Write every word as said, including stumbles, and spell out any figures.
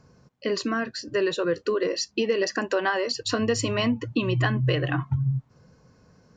Els marcs de les obertures i de les cantonades són de ciment imitant pedra.